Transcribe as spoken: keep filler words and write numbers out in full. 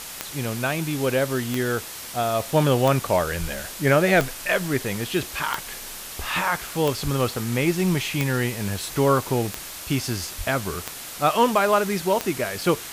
you know, ninety whatever year uh, Formula One car in there. You know, they have everything. It's just packed, packed full of some of the most amazing machinery and historical pieces ever, uh, owned by a lot of these wealthy guys. So